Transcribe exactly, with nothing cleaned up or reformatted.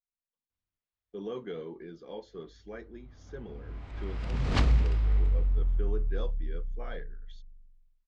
The logo is also slightly similar to an alternate logo of the Philadelphia Flyers.